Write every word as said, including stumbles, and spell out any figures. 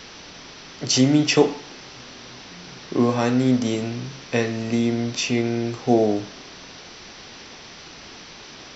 Jimmy Chok Rohani Din and Lim Cheng Hoe